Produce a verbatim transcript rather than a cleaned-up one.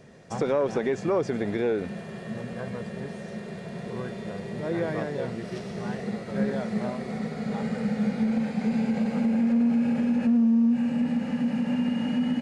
Gehst du raus, dann geht's los mit den Grillen. Wenn irgendwas ist, ruhig bleiben. Ja, ja, ja, ja. Ja, ja, ja.